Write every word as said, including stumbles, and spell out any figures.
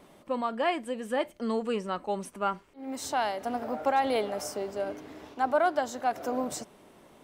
Помогает завязать новые знакомства. Не мешает, она как бы параллельно все идет. Наоборот, даже как-то лучше.